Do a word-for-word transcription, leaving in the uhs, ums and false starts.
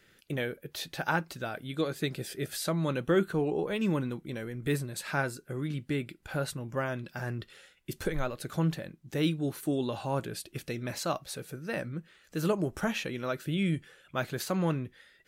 you know, to, to add to that, you got to think if, if someone, a broker or anyone in the, you know, in business has a really big personal brand and is putting out lots of content, they will fall the hardest if they mess up. So for them, there's a lot more pressure, you know, like for you, Michael, if someone